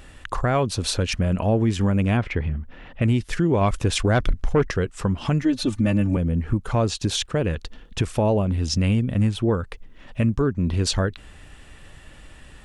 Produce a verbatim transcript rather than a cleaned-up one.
crowds of such men always running after him, and he threw off this rapid portrait from hundreds of men and women who caused discredit to fall on his name and his work, and burdened his heart.